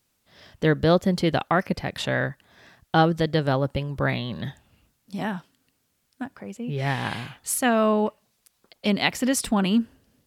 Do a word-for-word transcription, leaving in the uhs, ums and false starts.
They're built into the architecture of the developing brain. Yeah. Not crazy. Yeah. So in Exodus twenty,